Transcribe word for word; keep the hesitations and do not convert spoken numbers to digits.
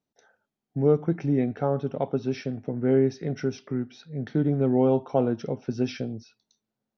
Moore quickly encountered opposition from various interest groups, including the Royal College of Physicians.